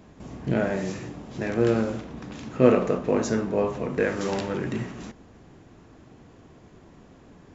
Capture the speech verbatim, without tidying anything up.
I never heard of the poison ball for damn long already